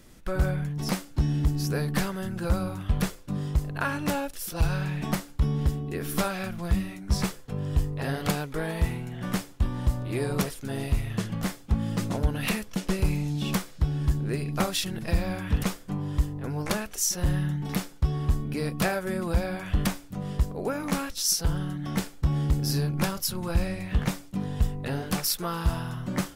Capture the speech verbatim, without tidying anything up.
Birds, as they come and go, and I'd love to fly if I had wings, and I'd bring you with me. I wanna hit the beach, the ocean air, and we'll let the sand get everywhere. We'll watch the sun as it melts away, and I'll smile